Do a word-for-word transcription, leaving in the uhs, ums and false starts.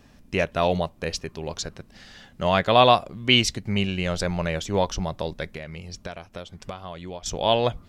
tietää omat testitulokset. Et no aika lailla viisikymmentä milliä on semmoinen, jos juoksumatol tekee, mihin se tärähtää, jos nyt vähän on juossut alle.